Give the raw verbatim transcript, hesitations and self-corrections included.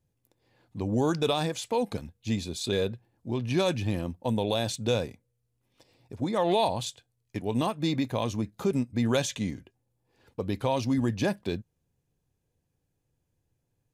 The word that I have spoken, Jesus said, will judge him on the last day. If we are lost, it will not be because we couldn't be rescued, but because we rejected